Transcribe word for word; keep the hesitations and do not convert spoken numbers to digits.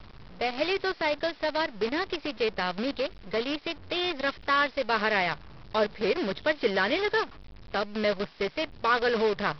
पहले तो साइकिल सवार बिना किसी चेतावनी के गली से तेज रफ्तार से बाहर आया और फिर मुझ पर चिल्लाने लगा। तब मैं गुस्से से पागल हो उठा।